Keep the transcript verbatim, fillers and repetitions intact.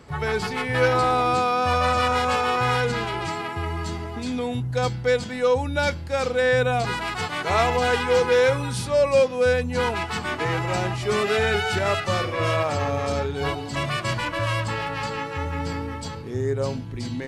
especial. Nunca perdió una carrera, caballo de un solo dueño, del rancho del Chaparral. Era un primer